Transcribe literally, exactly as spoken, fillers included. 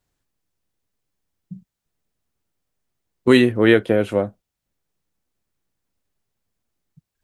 Oui, oui, ok, je vois.